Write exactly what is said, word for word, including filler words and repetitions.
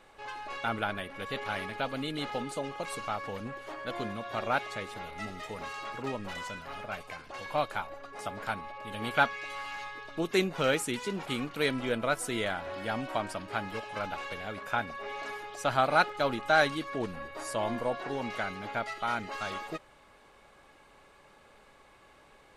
ตามเวลาในประเทศไทยนะครับวันนี้มีผมทรงพจน์สุภาผลและคุณนพรัตน์ชัยเฉลิมมงคลร่วมนำเสนอรายการหัวข้อข่าวสำคัญมีดังนี้ครับปูตินเผยสีจิ้นผิงเตรียมเยือนรัสเซียย้ำความสัมพันธ์ยกระดับไปแล้วอีกขั้นสหรัฐเกาหลีใต้ญี่ปุ่นซ้อมรบร่วมกันนะครับต้านภัยคุก